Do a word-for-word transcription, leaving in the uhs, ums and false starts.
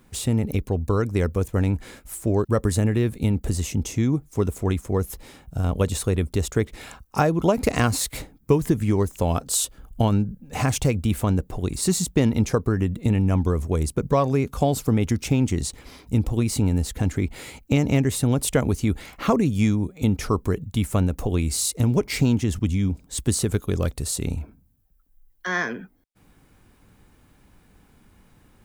and April Berg. They are both running for representative in position two for the forty-fourth uh, legislative district. I would like to ask both of your thoughts on hashtag defund the police. This has been interpreted in a number of ways, but broadly it calls for major changes in policing in this country. Ann Anderson, let's start with you. How do you interpret defund the police, and what changes would you specifically like to see? Um.